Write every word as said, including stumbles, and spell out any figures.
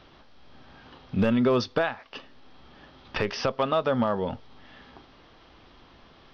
Then it goes back, picks up another marble.